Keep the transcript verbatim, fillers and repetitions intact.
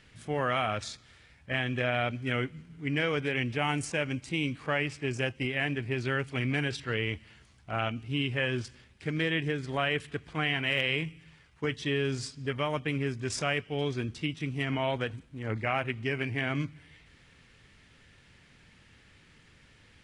for us. And, uh, you know, we know that in John seventeen, Christ is at the end of his earthly ministry. Um, he has committed his life to plan A, which is developing his disciples and teaching him all that, you know, God had given him.